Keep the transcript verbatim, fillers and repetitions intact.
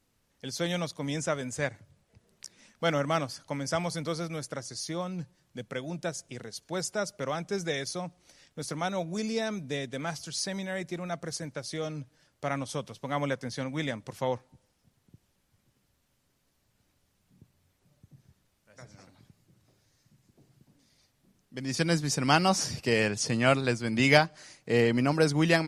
el sueño nos comienza a vencer. Bueno, hermanos, comenzamos entonces nuestra sesión de preguntas y respuestas, pero antes de eso, nuestro hermano William de The Master's Seminary tiene una presentación para nosotros. Pongámosle atención. William, por favor. Bendiciones, mis hermanos, que el Señor les bendiga. Eh, mi nombre es William,